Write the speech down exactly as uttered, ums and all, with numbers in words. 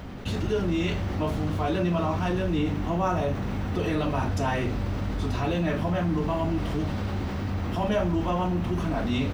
คิดเรื่องนี้มาฟูมไฟเรื่องนี้มาร้องไห้เรื่องนี้เพราะว่าอะไรตัวเองลำบากใจสุดท้ายเรื่องไงพ่อแม่มึงรู้ป่ะว่ามึงทุกข์พ่อแม่มึงรู้ป่ะว่ามึงทุกข์ขนาดนี้